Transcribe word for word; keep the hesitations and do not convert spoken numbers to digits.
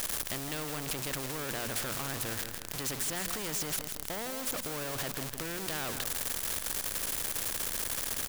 and no one can get a word out of her either. It is exactly as if all the oil had been burned out.